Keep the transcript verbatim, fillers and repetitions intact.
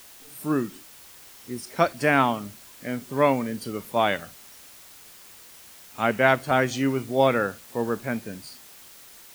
fruit is cut down and thrown into the fire. I baptize you with water for repentance,